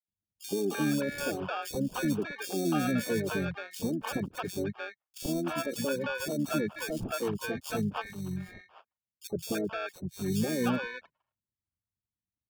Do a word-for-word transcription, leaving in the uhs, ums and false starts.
Building yourself into the cooling area, uncomfortable, and that there is plenty of crossover and time. The bed is renamed